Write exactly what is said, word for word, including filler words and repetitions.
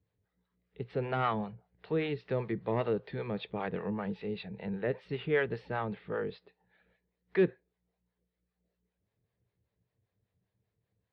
It's a noun. Please don't be bothered too much by the romanization, and let's hear the sound first. Good.